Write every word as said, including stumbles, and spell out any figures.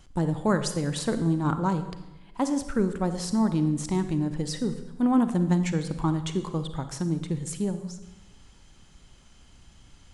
By the horse they are certainly not liked, as is proved by the snorting and stamping of his hoof when one of them ventures upon a too close proximity to his heels.